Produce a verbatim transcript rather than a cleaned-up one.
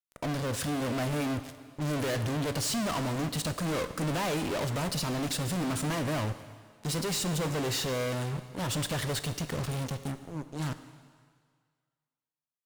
andere vrienden om mij heen hun werk doen, ja, dat zien we allemaal niet, dus daar kunnen, kunnen wij als buitenstaander niks van vinden, maar voor mij wel. Dus dat is soms ook wel eens, uh, ja, soms krijg je wel eens kritiek over je dat, ja.